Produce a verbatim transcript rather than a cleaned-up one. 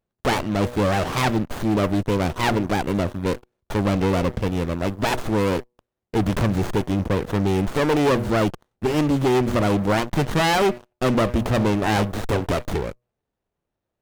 gotten my feel. I haven't seen everything. I haven't gotten enough of it to render that opinion. And, like, that's where it, it becomes a sticking point for me. And so many of, like, the indie games that I want to try end up becoming, I just don't get to it.